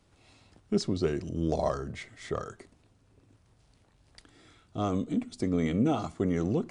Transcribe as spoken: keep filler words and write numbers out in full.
This was a large shark. Um, interestingly enough, when you look